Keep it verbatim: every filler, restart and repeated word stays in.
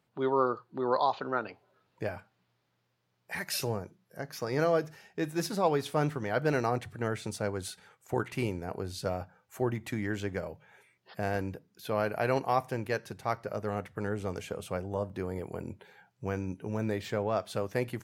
we were we were off and running. Yeah. Excellent. Excellent. You know, it, it, this is always fun for me. I've been an entrepreneur since I was fourteen. That was uh, forty-two years ago. And so I, I don't often get to talk to other entrepreneurs on the show. So I love doing it when when when they show up. So thank you